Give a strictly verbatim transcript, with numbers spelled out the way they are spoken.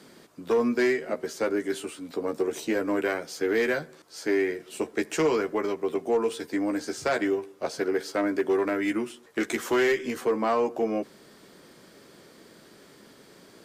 donde, a pesar de que su sintomatología no era severa, se sospechó, de acuerdo a protocolos, se estimó necesario hacer el examen de coronavirus, el que fue informado como